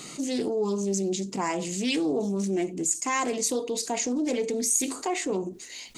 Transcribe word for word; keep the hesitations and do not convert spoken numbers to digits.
O vizinho de trás viu o movimento desse cara, ele soltou os cachorros dele, ele tem uns cinco cachorros.